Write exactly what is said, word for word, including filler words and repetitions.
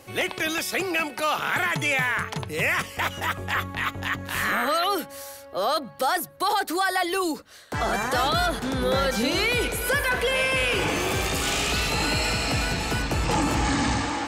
Little Singham को हरा दिया। अब बस बहुत हुआ लल्लू। आता मुझे